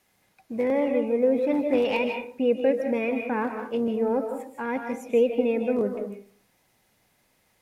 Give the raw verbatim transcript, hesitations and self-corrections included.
The Revolution play at People's Bank Park in York's Arch Street neighborhood.